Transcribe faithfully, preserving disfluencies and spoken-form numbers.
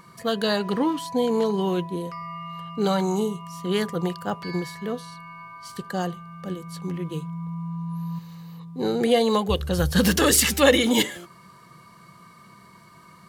слагая грустные мелодии, но они светлыми каплями слез стекали по лицам людей. Я не могу отказаться от этого стихотворения.